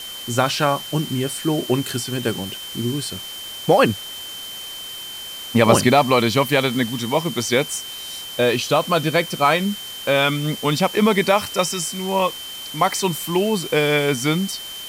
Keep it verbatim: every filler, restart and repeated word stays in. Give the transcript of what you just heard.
Sascha und mir, Flo und Chris im Hintergrund. Liebe Grüße. Moin. Ja, was Moin. geht ab, Leute? Ich hoffe, ihr hattet eine gute Woche bis jetzt. Äh, ich starte mal direkt rein. Ähm, und ich habe immer gedacht, dass es nur Max und Flo äh, sind,